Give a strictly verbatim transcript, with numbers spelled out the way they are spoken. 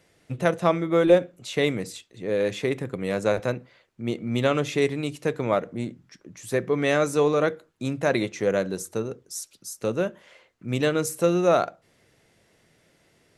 Inter tam bir böyle şey mi? Ş- Şey takımı ya zaten Mi- Milano şehrinin iki takım var. Bir Gi- Giuseppe Meazza olarak Inter geçiyor herhalde stadı. s- stadı. Milan'ın stadı da